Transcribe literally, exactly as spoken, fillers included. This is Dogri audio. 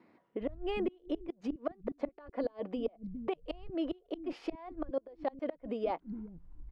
रंगें दी एक जीवंत छटा खलारदी है ते एह् मिगी इक शैल मनोदशा च रखदी है।